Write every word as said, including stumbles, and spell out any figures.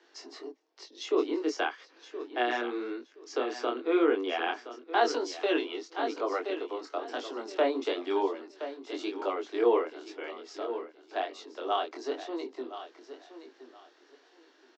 seo indasach um so son uren ja as ons ferin is tani gover de bonskal tashin ons fein jen joren so she can gorge joren ons ferin is so patch and the like cuz it's only to like cuz it's only to like